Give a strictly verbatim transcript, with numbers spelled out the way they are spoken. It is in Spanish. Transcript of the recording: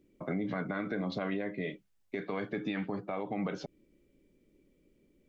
Bastante impactante, no sabía que, que todo este tiempo he estado conversando